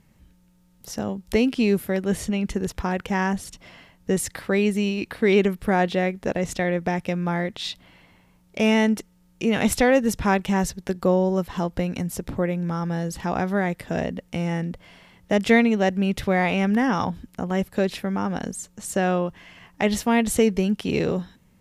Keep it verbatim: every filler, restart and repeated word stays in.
So thank you for listening to this podcast, this crazy creative project that I started back in March. And, you know, I started this podcast with the goal of helping and supporting mamas however I could. And that journey led me to where I am now, a life coach for mamas. So I just wanted to say thank you.